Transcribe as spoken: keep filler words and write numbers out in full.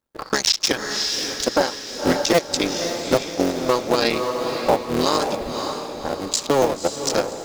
Christian. It's about rejecting the former way of life. And saw that uh,